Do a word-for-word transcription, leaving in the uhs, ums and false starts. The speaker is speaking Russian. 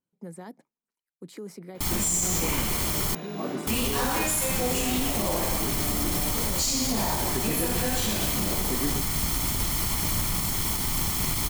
назад училась играть.